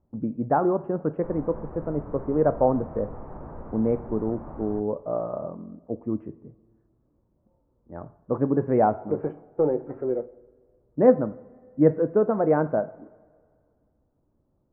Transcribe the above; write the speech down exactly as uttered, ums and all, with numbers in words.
bi, i da li uopće jednostavno čekati dok se sve to ne isprofilira pa onda se u neku ruku um, uključiti. Ja. Dok ne bude sve jasno. Dok se to ne isprofilira? Ne znam, jer to je ta varijanta.